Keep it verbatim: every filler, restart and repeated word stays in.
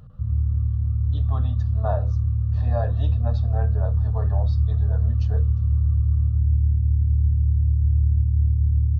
Hippolyte Maz créa Ligue nationale de la prévoyance et de la mutualité.